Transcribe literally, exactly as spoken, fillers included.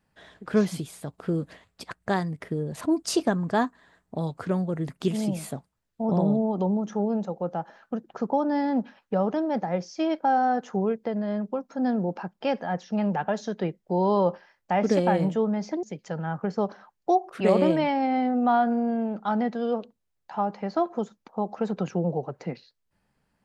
그럴 수 그치. 있어. 그 약간 그 성취감과 어, 그런 거를 느낄 수 어, 있어. 어, 어, 너무, 너무 좋은 저거다. 그리고 그거는 여름에 날씨가 좋을 때는 골프는 뭐 밖에 나중엔 나갈 수도 있고, 날씨가 안 그래, 좋으면 생길 수 있잖아. 그래서 꼭 그래. 여름에만 안 해도 다 돼서 그래서 더, 그래서 더 좋은 것 같아.